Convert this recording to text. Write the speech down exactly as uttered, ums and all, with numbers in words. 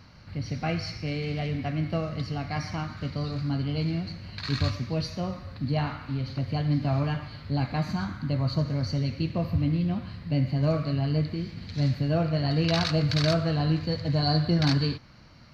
Que sepáis que el Ayuntamiento es la casa de todos los madrileños y, por supuesto, ya y especialmente ahora, la casa de vosotros, el equipo femenino vencedor del Athletic, vencedor de la Liga, vencedor del Athletic de Madrid.